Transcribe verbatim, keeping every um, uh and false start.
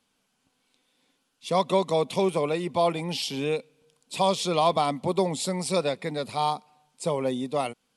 小狗狗偷走了一包零食，超市老板不动声色地跟着他走了一段。